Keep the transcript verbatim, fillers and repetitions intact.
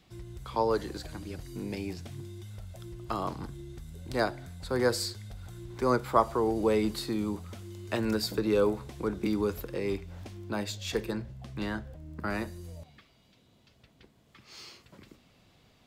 college is gonna be amazing. Um, yeah, so I guess the only proper way to end this video would be with a nice chicken, yeah, right?